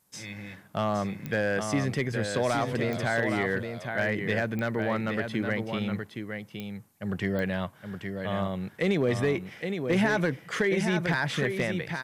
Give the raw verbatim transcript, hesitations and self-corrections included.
Mm-hmm. Um, the um, season tickets the are sold out for the entire year. The entire right? year. They had the number right? one, number two ranked team. Number two ranked team. Number two right now. Number two right now. Um, anyways, um, they anyways they have a crazy, have a passionate crazy fan base. Pa-